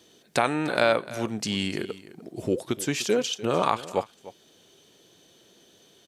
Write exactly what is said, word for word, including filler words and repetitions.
Dann äh, wurden die hochgezüchtet, ne, acht Wochen.